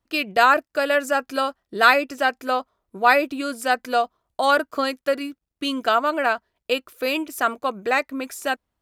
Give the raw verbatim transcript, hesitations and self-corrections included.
की dark colour जातलो light जातलो वायट यूज जातलो ऑर खंय तरी पिंका वांगडा एक फेंट सामको ब्लॅक मिक्स जात